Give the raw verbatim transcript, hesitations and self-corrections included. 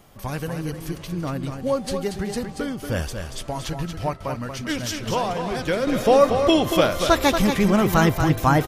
five and A M fifteen ninety once again present Boo Fest, sponsored in part by Merchants National. It's time again for Boo Fest. Buckeye Country one oh five point five